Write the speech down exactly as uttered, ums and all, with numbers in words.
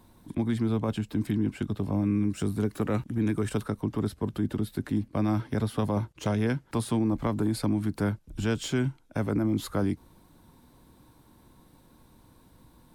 Mogliśmy zobaczyć w tym filmie przygotowanym przez dyrektora Gminnego Ośrodka Kultury, Sportu i Turystyki pana Jarosława Czaję. To są naprawdę niesamowite rzeczy, ewenement w skali